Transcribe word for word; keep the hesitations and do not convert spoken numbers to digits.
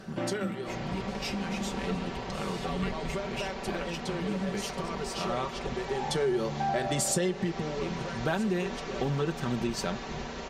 Material. I went back to the interior and started search in the interior and these same people. Ben de onları tanıdıysam